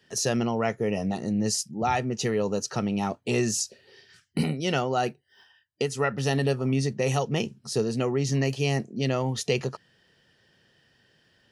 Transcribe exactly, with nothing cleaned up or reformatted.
seminal record, and that, and this live material that's coming out is, you know, like it's representative of music they helped make. So there's no reason they can't, you know, stake a